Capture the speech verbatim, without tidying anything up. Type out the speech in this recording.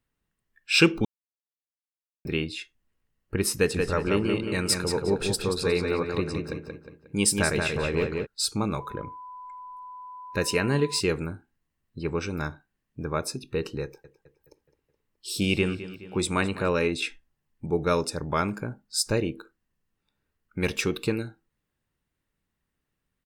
Шипулин Андреевич, председатель правления Энского общества взаимного кредита, не старый человек с моноклем. Татьяна Алексеевна, его жена, двадцать пять лет. Хирин Кузьма Николаевич, бухгалтер банка, старик. Мерчуткина